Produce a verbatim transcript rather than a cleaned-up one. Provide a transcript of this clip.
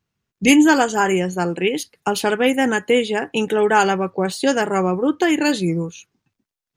Dins de les àrees d'alt risc, el servei de neteja inclourà l'evacuació de roba bruta i residus.